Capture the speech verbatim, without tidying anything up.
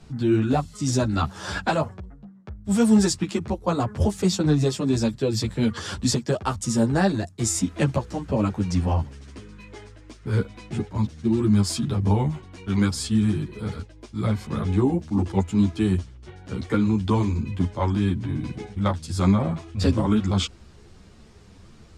de l'artisanat. Alors, pouvez-vous nous expliquer pourquoi la professionnalisation des acteurs du secteur, du secteur artisanal est si importante pour la Côte d'Ivoire? euh, Je pense que je vous remercie d'abord. Je remercie euh, Life Radio pour l'opportunité euh, qu'elle nous donne de parler de, de l'artisanat, de parler de la